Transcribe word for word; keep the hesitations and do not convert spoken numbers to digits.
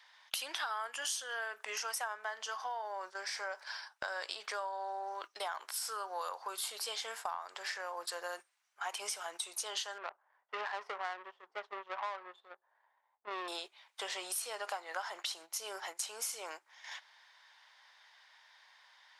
平常就是比如说下完班之后，就是呃一周两次我会去健身房，就是我觉得我还挺喜欢去健身的，就是很喜欢就是健身之后就是你就是一切都感觉到很平静很清醒。